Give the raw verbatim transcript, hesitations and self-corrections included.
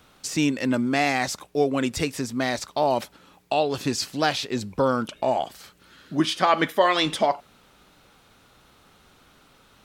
seen in a mask, or when he takes his mask off, all of his flesh is burnt off. Which Todd McFarlane talked